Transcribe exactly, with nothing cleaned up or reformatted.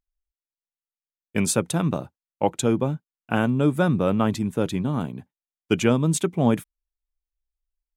In September, October, and November nineteen thirty-nine, the Germans deployed